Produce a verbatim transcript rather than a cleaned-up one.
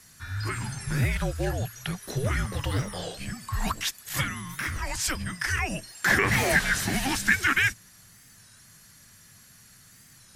メイドフォローってこういうことだよな。うわ、きっつる苦労じゃん。苦労勝手に想像してんじゃねえ。